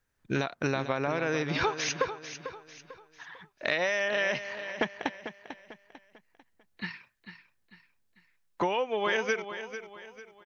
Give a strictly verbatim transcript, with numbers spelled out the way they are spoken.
La, la palabra de Dios. Eh, ¿Cómo voy a hacer?